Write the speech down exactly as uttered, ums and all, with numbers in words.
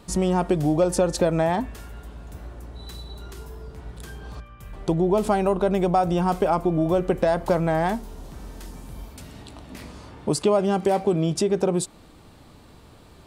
इसमें यहाँ पे गूगल सर्च करना है। तो गूगल फाइंड आउट करने के बाद यहाँ पे आपको गूगल पे टैप करना है। उसके बाद यहाँ पे आपको नीचे की तरफ